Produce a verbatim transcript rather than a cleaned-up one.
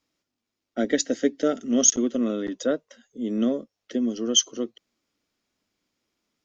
Aquest efecte no ha sigut analitzat i no té mesures correctives.